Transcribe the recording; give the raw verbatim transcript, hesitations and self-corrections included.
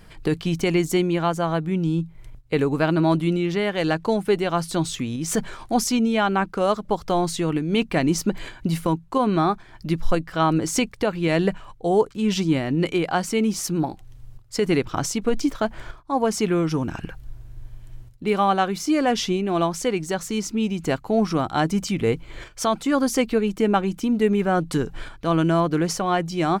de quitter les Émirats arabes unis, et le gouvernement du Niger et la Confédération suisse ont signé un accord portant sur le mécanisme du Fonds commun du programme sectoriel eau, hygiène et assainissement. C'étaient les principaux titres. En voici le journal. L'Iran, la Russie et la Chine ont lancé l'exercice militaire conjoint intitulé « Ceinture de sécurité maritime deux mille vingt-deux » dans le nord de l'océan Indien